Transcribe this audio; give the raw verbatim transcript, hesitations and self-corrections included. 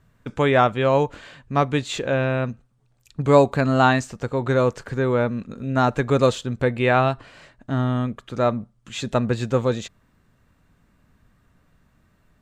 pojawią. Ma być e, Broken Lines, to taką grę odkryłem na tegorocznym P G A, e, która się tam będzie dowodzić